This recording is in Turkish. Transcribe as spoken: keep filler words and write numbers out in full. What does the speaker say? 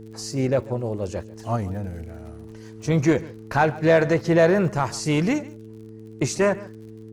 tahsile konu olacaktır. Aynen öyle. Çünkü kalplerdekilerin tahsili işte